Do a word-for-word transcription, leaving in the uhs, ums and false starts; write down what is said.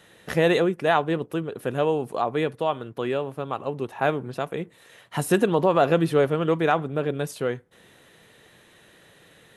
خيالي قوي، تلاقي عربيه بتطير في الهواء وعربيه بتقع من طياره فاهم على الارض وتحارب مش عارف ايه. حسيت الموضوع بقى غبي شويه فاهم، اللي هو بيلعبوا بدماغ الناس شويه.